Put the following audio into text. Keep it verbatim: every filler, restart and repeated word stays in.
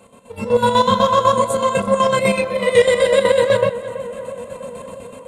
Clouds are running in.